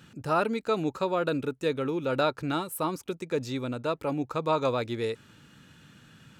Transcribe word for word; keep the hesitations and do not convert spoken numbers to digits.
ಧಾರ್ಮಿಕ ಮುಖವಾಡ ನೃತ್ಯಗಳು ಲಡಾಖ್ನ ಸಾಂಸ್ಕೃತಿಕ ಜೀವನದ ಪ್ರಮುಖ ಭಾಗವಾಗಿವೆ.